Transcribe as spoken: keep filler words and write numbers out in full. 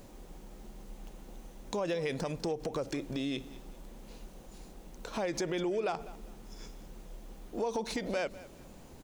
ก็ยังเห็นทำตัวปกติดีใครจะไม่รู้ล่ะว่าเขาคิดแบบ